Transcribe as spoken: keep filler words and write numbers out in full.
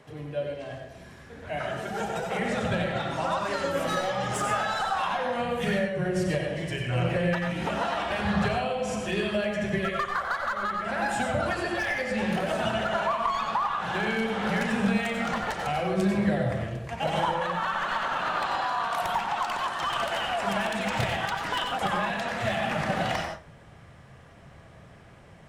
between Doug and I. Alright, here's the thing. I wrote the Emperor sketch. You did not. Okay? And Doug still likes to be like, I'm Super Wizard Magazine. Dude, here's the thing. I was in Garfield. It's a magic cat. It's a magic cat.